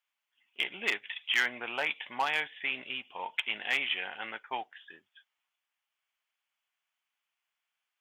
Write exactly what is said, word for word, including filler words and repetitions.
It lived during the late Miocene epoch in Asia and the Caucasus.